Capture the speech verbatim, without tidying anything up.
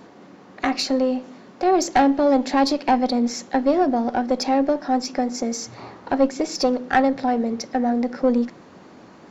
Actually, there is ample and tragic evidence available of the terrible consequences of existing unemployment among the coolie.